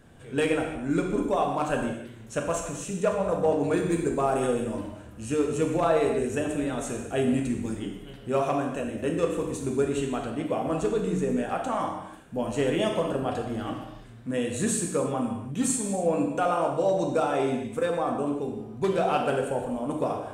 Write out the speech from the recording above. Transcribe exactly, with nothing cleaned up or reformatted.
léegi nag le pourquoi Matadi c'est parce que si jamono boobu may bind baar yooyu noonu je je voyais des influenceurs ay nit yu bëri yoo xamante ni dañ doon focus lu bëri ci Matadi quoi man je me disais mais attends bon j'ai rien contre Matadi hein mais juste que man gisuma woon talent boobu gars yi vraiment donc bëgg a àggale foofu noonu quoi